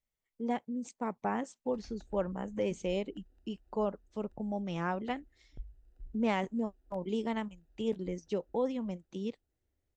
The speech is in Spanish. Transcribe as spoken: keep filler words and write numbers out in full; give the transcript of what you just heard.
La, mis papás, por sus formas de ser y, y cor- por cómo me hablan, me, ha- me obligan a mentirles. Yo odio mentir,